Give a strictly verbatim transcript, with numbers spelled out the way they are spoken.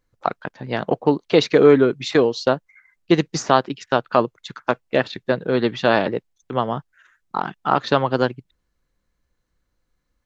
Hakikaten yani okul keşke öyle bir şey olsa. Gidip bir saat iki saat kalıp çıksak gerçekten öyle bir şey hayal etmiştim ama a- akşama kadar